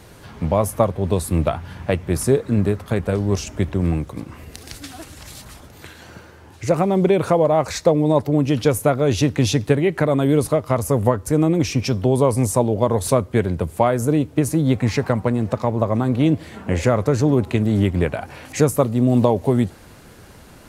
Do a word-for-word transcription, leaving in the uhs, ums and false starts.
бас тартуды ұсынды. Әйтпесе індет қайта өршіп кетуі мүмкін. Жағаннан бірер хабар. ақш-та он алты он жеті жастағы жеткіншектерге коронавирусқа қарсы вакцинаның үшінші дозасын салуға рұқсат берілді. Pfizer екпесі екінші компонентті қабылдағаннан кейін жарты жыл өткенде егіледі. Жастарды иммундау ковид